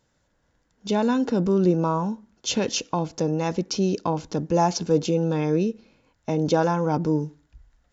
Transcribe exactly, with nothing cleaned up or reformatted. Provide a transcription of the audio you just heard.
Jalan Kebun Limau, Church of The Nativity of The Blessed Virgin Mary and Jalan Rabu